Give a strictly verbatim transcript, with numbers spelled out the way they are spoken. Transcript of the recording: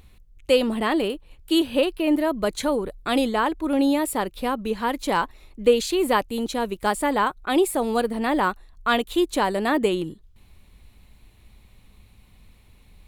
ते म्हणाले की, हे केंद्र बछौर आणि लाल पूर्णिया सारख्या बिहारच्या देशी जातींच्या विकासाला आणि संवर्धनाला आणखी चालना देईल.